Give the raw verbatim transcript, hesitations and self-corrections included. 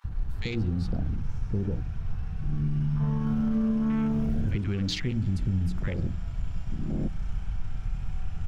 phases. We do an extreme, it's crazy.